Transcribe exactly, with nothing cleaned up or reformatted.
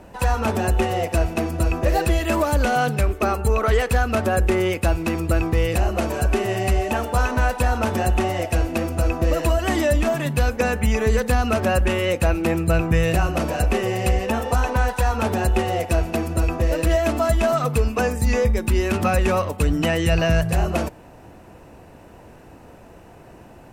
Bayo kunya yala